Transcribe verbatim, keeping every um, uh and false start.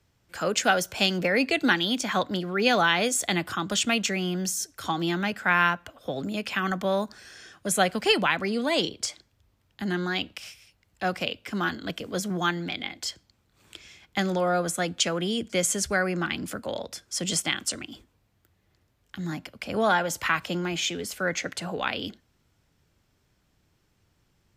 coach who I was paying very good money to help me realize and accomplish my dreams, call me on my crap, hold me accountable, was like, okay, why were you late? And I'm like, okay, come on. Like, it was one minute. And Laura was like, Jody, this is where we mine for gold. So just answer me. I'm like, okay, well, I was packing my shoes for a trip to Hawaii.